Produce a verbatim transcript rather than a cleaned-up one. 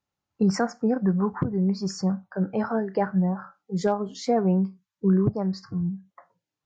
Il s'inspire de beaucoup de musiciens comme Erroll Garner, George Shearing ou Louis Armstrong.